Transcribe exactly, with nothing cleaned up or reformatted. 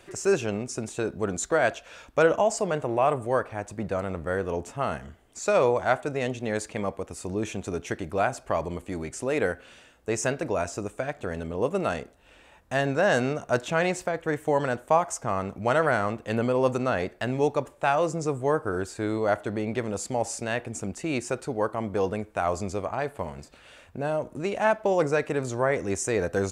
decision since it wouldn't scratch, but it also meant a lot of work had to be done in a very little time. So, after the engineers came up with a solution to the tricky glass problem a few weeks later, they sent the glass to the factory in the middle of the night. And then, a Chinese factory foreman at Foxconn went around in the middle of the night and woke up thousands of workers who, after being given a small snack and some tea, set to work on building thousands of iPhones. Now, the Apple executives rightly say that there's